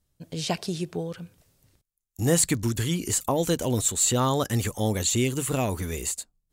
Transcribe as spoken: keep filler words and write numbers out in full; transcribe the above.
Jackie geboren. Neske Boudry is altijd al een sociale en geëngageerde vrouw geweest.